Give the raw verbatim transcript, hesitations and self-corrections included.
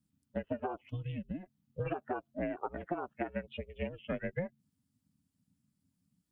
Mesela Suriye'de, Irak'ta e, Amerikan askerlerini çekeceğini söyledi.